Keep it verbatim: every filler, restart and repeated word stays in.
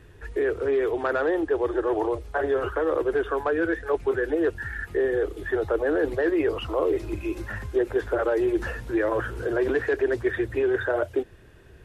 eh, eh, humanamente, porque los voluntarios, claro, a veces son mayores y no pueden ir, eh, sino también en medios, ¿no? Y, y, y hay que estar ahí, digamos, en la Iglesia tiene que existir esa